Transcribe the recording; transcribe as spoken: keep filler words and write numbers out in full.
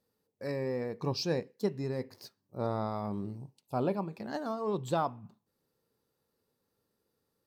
ε, κροσέ και direct, ε, θα λέγαμε και ένα, ένα jab